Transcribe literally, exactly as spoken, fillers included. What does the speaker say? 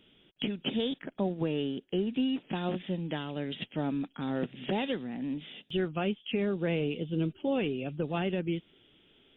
to take away eighty thousand dollars from our veterans. Your Vice Chair Ray is an employee of the Y W C A.